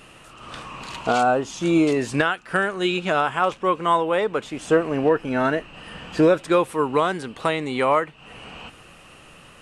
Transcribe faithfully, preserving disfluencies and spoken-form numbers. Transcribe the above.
Uh, she is not currently uh, housebroken all the way, but she's certainly working on it. She loves to go for runs and play in the yard.